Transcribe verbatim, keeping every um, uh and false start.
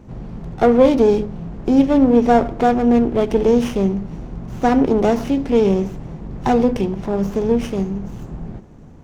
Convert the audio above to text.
Already, even without government regulation, some industry players are looking for solutions.